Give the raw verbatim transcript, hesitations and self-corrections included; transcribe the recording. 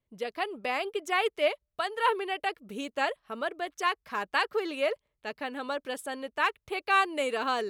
जखन बैंक जाइते पन्द्रह मिनटक भीतर हमर बच्चाक खाता खुलि गेल तखन हमर प्रसन्नताक ठेकान नहि रहल।